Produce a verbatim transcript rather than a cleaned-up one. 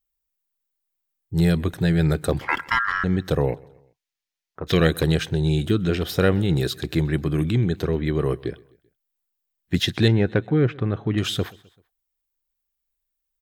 Необыкновенно комфортное метро, которое, конечно, не идет даже в сравнении с каким-либо другим метро в Европе. Впечатление такое, что находишься в